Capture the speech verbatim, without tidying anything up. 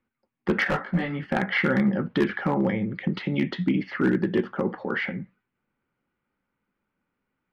The truck manufacturing of Divco Wayne continued to be through the Divco portion.